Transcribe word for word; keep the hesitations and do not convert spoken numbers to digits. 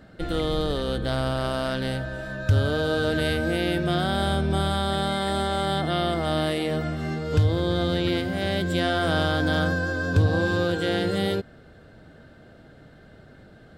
তো দালে তোলে মামা আয়া ওয়ে জানা